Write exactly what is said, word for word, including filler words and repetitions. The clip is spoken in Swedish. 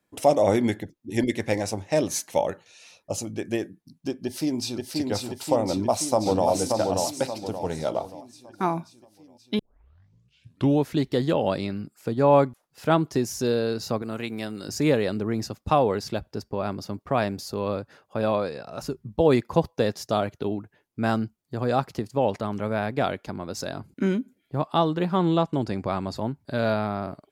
fortfarande har hur mycket, hur mycket pengar som helst kvar. Alltså det, det, det, det finns ju det finns fortfarande en massa moraliska aspekter på det hela. Ja. Då flikar jag in, för jag fram tills eh, Sagan om ringen-serien The Rings of Power släpptes på Amazon Prime, så har jag, alltså bojkotta är ett starkt ord, men jag har ju aktivt valt andra vägar, kan man väl säga. Mm. Jag har aldrig handlat någonting på Amazon. Eh,